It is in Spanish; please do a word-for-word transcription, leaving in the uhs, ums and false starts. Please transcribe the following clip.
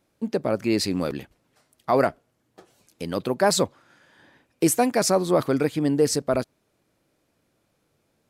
para adquirir ese inmueble. Ahora, en otro caso, están casados bajo el régimen de separación.